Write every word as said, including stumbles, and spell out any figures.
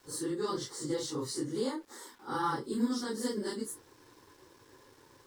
с ребеночка, сидящего в седле, ему нужно обязательно добиться